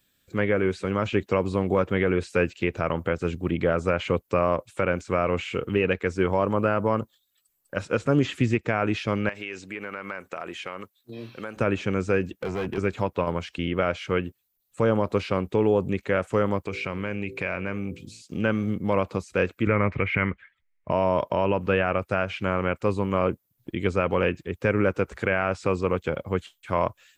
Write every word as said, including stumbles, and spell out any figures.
megelőzte, vagy második Trabzon gólt megelőzte egy két-három perces gurigázás ott a Ferencváros védekező harmadában. Ezt, ezt nem is fizikálisan nehéz bírni, hanem mentálisan. Mm. Mentálisan ez egy, ez, egy, ez egy hatalmas kihívás, hogy folyamatosan tolódni kell, folyamatosan menni kell, nem, nem maradhatsz egy pillanatra sem a, a labdajáratásnál, mert azonnal igazából egy, egy területet kreálsz azzal, hogyha, hogyha